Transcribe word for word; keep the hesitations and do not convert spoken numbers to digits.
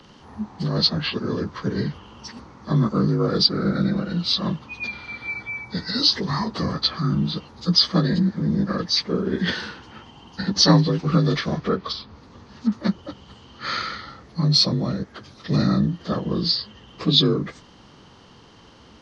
You know, it's actually really pretty. I'm an early riser anyway, so it is loud though at times. It's funny. I mean, you know, it's very, it sounds like we're in the tropics on some like land that was preserved